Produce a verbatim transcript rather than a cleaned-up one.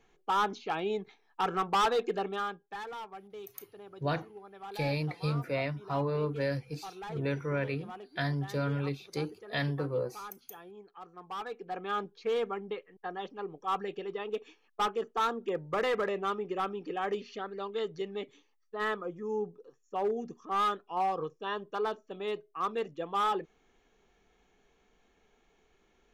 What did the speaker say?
पान शाहीन और जिम्बाब्वे के दरमियान पहला वनडे कितने बजे शुरू होने वाला है? What gained him fame, however, were his literary and journalistic endeavors. पान शाहीन और जिम्बाब्वे के दरमियान छह वनडे इंटरनेशनल मुकाबले खेले जाएंगे। पाकिस्तान के बड़े बड़े नामी गिरामी खिलाड़ी शामिल होंगे, जिनमें सैम अयूब, सऊद खान और हुसैन तलत समेत आमिर जमाल